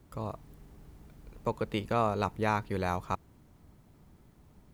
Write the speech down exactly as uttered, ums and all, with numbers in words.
ก็ปกติก็หลับยากอยู่แล้วครับ